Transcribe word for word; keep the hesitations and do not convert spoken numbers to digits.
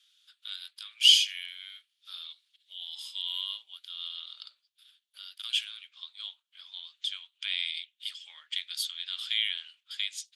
呃，当时呃，我和我的呃当时的女朋友，然后就被一伙儿这个所谓的黑人黑子